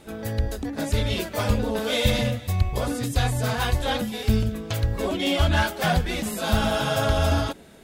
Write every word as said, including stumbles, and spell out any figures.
Kazini kwangu we, bosi sasa hataki kuniona kabisa.